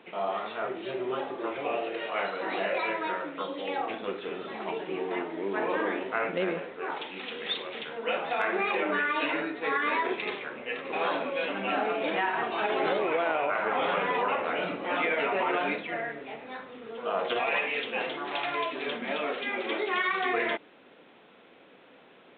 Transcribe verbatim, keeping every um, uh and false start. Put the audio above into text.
Uh, I have, I have a magic or a purple. So it's a maybe. Oh, wow. Uh, just